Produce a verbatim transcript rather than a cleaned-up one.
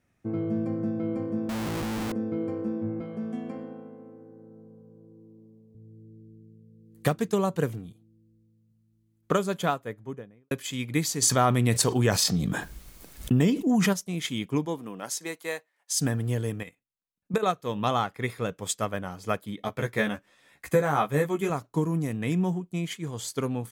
Kapitola první. Pro začátek bude nejlepší, když si s vámi něco ujasním. Nejúžasnější klubovnu na světě jsme měli my. Byla to malá krychle postavená zlatí aprken, která vévodila koruně nejmohutnějšího stromu v